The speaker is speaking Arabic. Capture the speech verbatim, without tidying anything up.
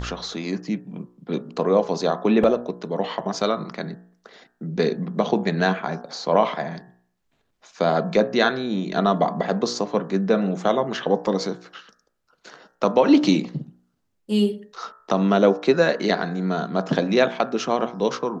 شخصيتي ب- بطريقة فظيعة. كل بلد كنت بروحها مثلا كانت ب- باخد منها حاجة الصراحة يعني. فبجد يعني أنا ب- بحب السفر جدا، وفعلا مش هبطل أسافر. طب بقولك إيه؟ ايه؟ طب ما لو كده يعني ما, ما تخليها لحد شهر حداشر،